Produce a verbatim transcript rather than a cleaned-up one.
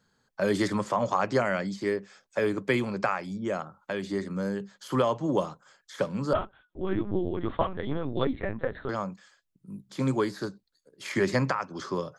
还有一些什么防滑垫儿啊，一些还有一个备用的大衣啊，还有一些什么塑料布啊、绳子啊，我我我就放着，因为我以前在车上嗯经历过一次雪天大堵车，